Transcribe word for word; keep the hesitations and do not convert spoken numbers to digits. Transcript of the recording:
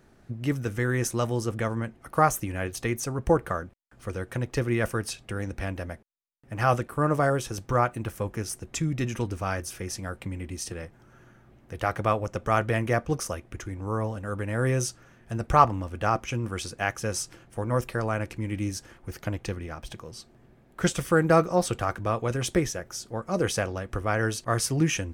give the various levels of government across the United States a report card for their connectivity efforts during the pandemic, and how the coronavirus has brought into focus the two digital divides facing our communities today. They talk about what the broadband gap looks like between rural and urban areas, and the problem of adoption versus access for North Carolina communities with connectivity obstacles. Christopher and Doug also talk about whether SpaceX or other satellite providers are a solution